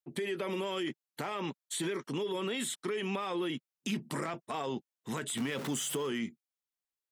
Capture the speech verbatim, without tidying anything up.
передо мной. Там сверкнул он искрой малой и пропал во тьме пустой.